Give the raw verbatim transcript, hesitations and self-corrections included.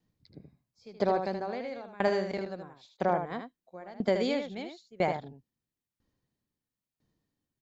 Si entre la Candelera i la Mare de Déu de març trona, quaranta dies més d'hivern.